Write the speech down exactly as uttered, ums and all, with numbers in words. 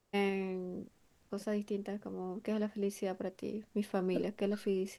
en cosas distintas como qué es la felicidad para ti, mi familia, qué es la felicidad.